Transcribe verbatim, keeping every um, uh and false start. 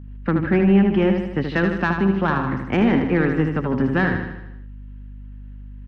From premium gifts to show-stopping flowers and irresistible dessert,